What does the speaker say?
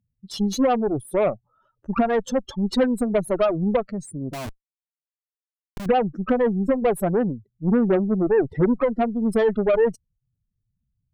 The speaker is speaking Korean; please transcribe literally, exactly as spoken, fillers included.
지시함으로써 북한의 첫 정찰 위성 발사가 임박했습니다. 그간 북한의 위성 발사는 이를 명분으로 대륙간 탄도미사일 도발을